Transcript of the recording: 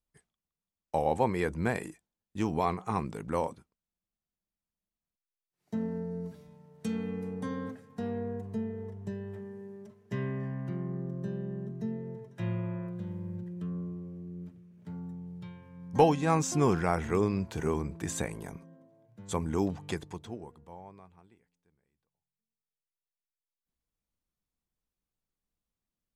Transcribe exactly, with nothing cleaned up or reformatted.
Av och med mig, Johan Anderblad. Bojan snurrar runt, runt i sängen. Som loket på tågbanan han lekte med.